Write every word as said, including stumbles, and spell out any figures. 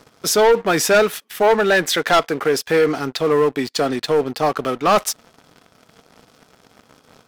episode, myself, former Leinster captain Chris Pym and Tullarope's Johnny Tobin talk about lots